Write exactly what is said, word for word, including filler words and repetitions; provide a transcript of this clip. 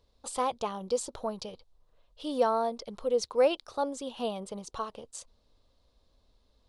sat down disappointed. He yawned and put his great clumsy hands in his pockets.